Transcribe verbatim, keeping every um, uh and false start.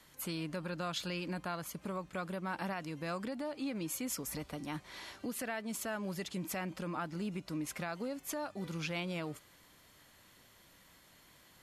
Dobrodošli na talase prvog programa Radio Beograda i emisije Susretanja. U saradnji sa muzičkim centrom Ad Libitum iz Kragujevca, udruženje u